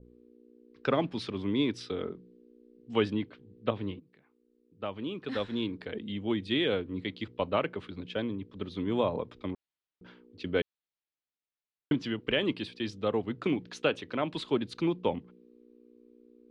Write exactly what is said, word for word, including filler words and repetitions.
Крампус, разумеется, возник давненько. Давненько-давненько. И его идея никаких подарков изначально не подразумевала, потому что у тебя тебе пряник, если у тебя есть здоровый кнут. Кстати, Крампус ходит с кнутом.